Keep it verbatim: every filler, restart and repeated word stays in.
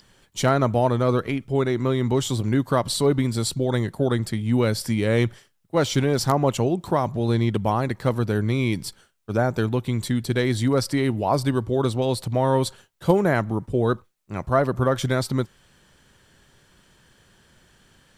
China bought another eight point eight million bushels of new crop soybeans this morning, according to U S D A. The question is, how much old crop will they need to buy to cover their needs? For that, they're looking to today's U S D A W A S D report as well as tomorrow's CONAB report. Now, private production estimates